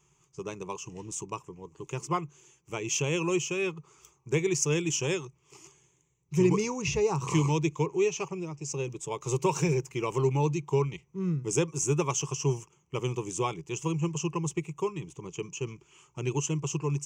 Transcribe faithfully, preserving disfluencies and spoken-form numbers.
זה עדיין דבר שהוא מאוד מסובך ומאוד לוקח זמן, והישאר לא יישאר, דגל ישראל יישאר. ולמי הוא יישייך? כי הוא מאוד איקוני, הוא יישייך למדינת ישראל בצורה כזאת או אחרת, כאילו, אבל הוא מאוד איקוני. Mm. וזה זה דבר שחשוב להבין אותו ויזואלית. יש דברים שהם פשוט לא מספיק איקוניים, זאת אומרת, שהם, שהם, הנראות שלהם פשוט לא